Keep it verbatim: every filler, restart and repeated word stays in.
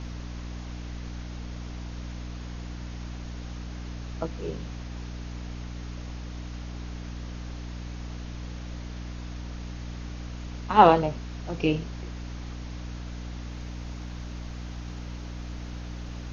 Okay. Ah, vale. Ok.